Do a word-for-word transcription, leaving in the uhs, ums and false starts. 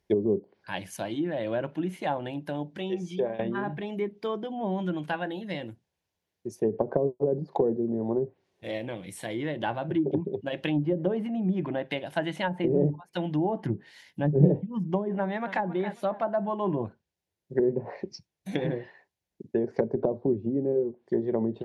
E os outros? Ah, isso aí, velho, eu era policial, né? Então eu Esse prendi pra aí, prender todo mundo, não tava nem vendo. esse aí é pra causar discórdia mesmo, né? É, não, isso aí, velho, dava briga, hein? Nós prendia dois inimigos, nós pega... fazia assim, ah, vocês não É, gostam um do outro, nós prendíamos os dois na mesma cadeia só pra dar bololô. verdade. E aí os caras tentavam fugir, né? Porque geralmente